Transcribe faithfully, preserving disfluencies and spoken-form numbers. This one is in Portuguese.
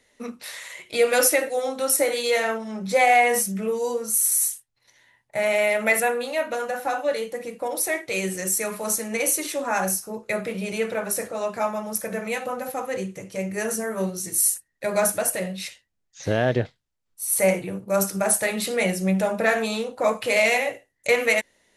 E o meu segundo seria um jazz, blues. É, mas a minha banda favorita, que com certeza, se eu fosse nesse churrasco, eu pediria pra você colocar uma música da minha banda favorita, que é Guns N' Roses. Eu gosto bastante. Sério? Sério, gosto bastante mesmo. Então, pra mim, qualquer evento